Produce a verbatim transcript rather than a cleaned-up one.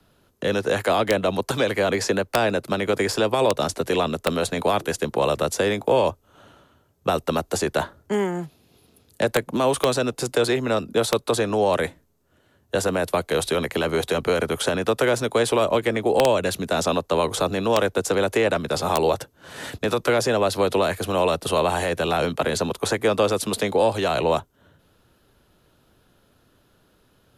ei nyt ehkä agenda, mutta melkein ainakin sinne päin, että mä niin jotenkin silleen valotan sitä tilannetta myös niin kuin artistin puolelta, että se ei niin kuin ole välttämättä sitä. Mm. Että mä uskon sen, että jos ihminen on, jos olet tosi nuori ja sä meet vaikka just jonnekin levyyhtiön pyöritykseen, niin totta kai se niin kuin ei sulla oikein niin kuin ole edes mitään sanottavaa, kun sä oot niin nuori, että et sä vielä tiedä, mitä sä haluat. Niin totta kai siinä vaiheessa voi tulla ehkä semmoinen olo, että sua vähän heitellään ympäriinsä, mutta kun sekin on toisaalta semmoista niin kuin ohjailua.